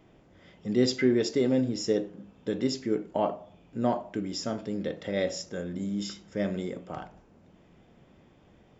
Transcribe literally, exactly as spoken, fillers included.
In this previous statement, he said the dispute ought not to be something that tears the Lee family apart.